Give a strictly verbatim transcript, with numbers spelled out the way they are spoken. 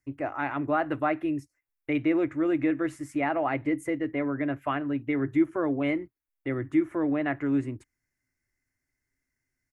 think uh, I, I'm glad the Vikings, they, they looked really good versus Seattle. I did say that they were going to finally, they were due for a win. They were due for a win after losing two